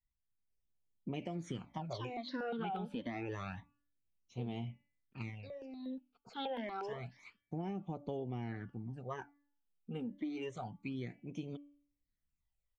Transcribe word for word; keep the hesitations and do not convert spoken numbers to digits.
ไม่ต้องเสียต้องแบบใช่ใช่ไม่ต้องเสียดายเวลาใช่ไหมอ่าอืมใช่แล้วใช่เพราะว่าพอโตมาผมรู้สึกว่าหนึ่งปีหรือสองปีอ่ะจริง